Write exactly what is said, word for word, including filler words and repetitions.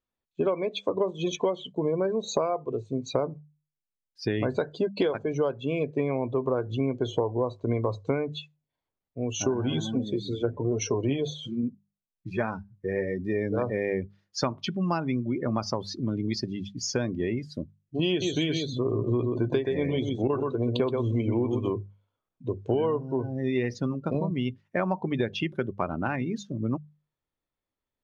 Geralmente a gente gosta de comer, mas no sábado, assim, sabe? Sei. Mas aqui o que? A feijoadinha, tem uma dobradinha, o pessoal gosta também bastante. Um chouriço, ah, não sei se você já comeu chouriço. Já. É, de, já. É, são tipo uma, lingui, uma, salsi, uma linguiça de sangue, é isso? Isso, isso. isso. Tem, tem no esbordo também, que é o dos miúdos do, do porco. Ah, esse eu nunca é. comi. É uma comida típica do Paraná, é isso? Eu não...